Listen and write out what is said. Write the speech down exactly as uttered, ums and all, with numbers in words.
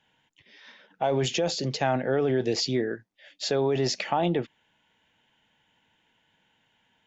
I was just in town earlier this year, so it is kind of